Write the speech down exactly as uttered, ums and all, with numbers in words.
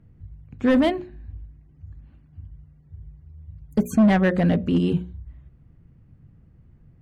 driven, it's never going to be